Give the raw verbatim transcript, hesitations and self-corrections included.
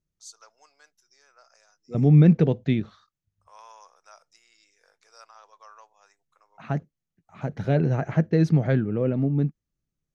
بس ليمون منت دي لا يعني. ليمون منت بطيخ. اه لا دي كده انا بجربها، دي ممكن اجربها. حتى تخيل حتى اسمه حلو اللي هو ليمون منت